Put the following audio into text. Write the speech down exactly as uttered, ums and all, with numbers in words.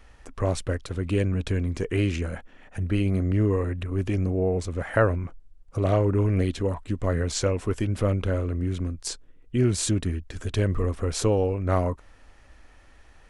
The prospect of again returning to Asia and being immured within the walls of a harem, allowed only to occupy herself with infantile amusements, ill-suited to the temper of her soul now